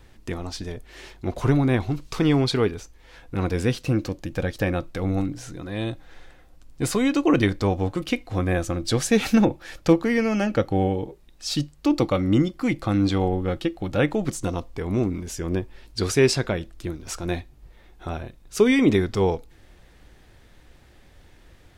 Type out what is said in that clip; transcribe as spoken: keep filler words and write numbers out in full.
っていう話で、もうこれもね本当に面白いです。なのでぜひ手に取っていただきたいなって思うんですよね。でそういうところで言うと、僕結構ねその女性の特有のなんかこう嫉妬とか醜い感情が結構大好物だなって思うんですよね。女性社会っていうんですかね。はい。そういう意味で言うと